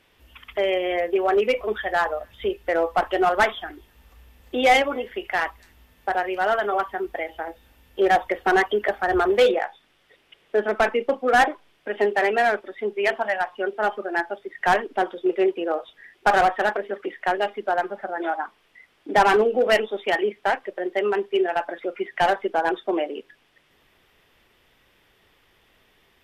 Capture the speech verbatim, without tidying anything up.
Eh, diuen I B I congelado, sí, però perquè no el baixen. I ja he bonificat per arribada de noves empreses i les que estan aquí que farem amb elles. Des del Partit Popular presentarem en els pròxims dies al·legacions a les ordenances fiscals del dos mil vint-i-dos per rebaixar la pressió fiscal dels ciutadans de Cerdanyola, davant un govern socialista que pretén mantenir la pressió fiscal als ciutadans, com he dit.